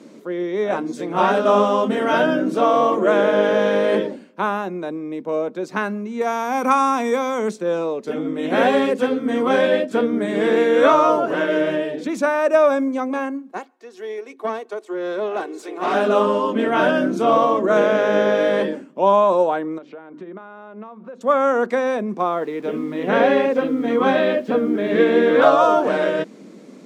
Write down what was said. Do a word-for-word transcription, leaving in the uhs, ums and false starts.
free and sing high-low, me Renzo Ray. And then he put his hand yet higher still, to me hey, to me way, to me oh way. She said, oh, um, young man, that is really quite a thrill, and sing high-low, me Renzo Ray. Oh, I'm the shanty man of this working party, to me hey, to me way, to me oh way.